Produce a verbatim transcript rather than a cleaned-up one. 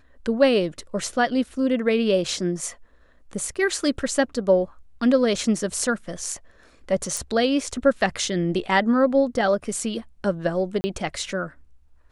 the waved or slightly fluted radiations, the scarcely perceptible undulations of surface that displays to perfection the admirable delicacy of velvety texture.